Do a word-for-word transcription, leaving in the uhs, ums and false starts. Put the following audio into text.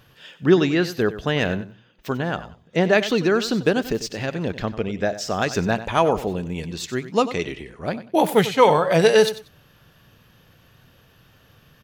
really is their plan for now. And actually, there are some benefits to having a company that size and that powerful in the industry located here, right? Well, for sure. It's